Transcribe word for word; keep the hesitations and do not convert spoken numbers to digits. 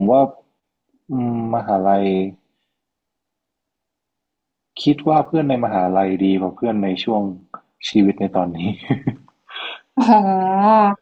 ผมว่าอืมมหาลัยคิดว่าเพื่อนในมหาลัยดีกว่าเพื่อนในช่วงชีวิตในตอนนี้ อ๋อ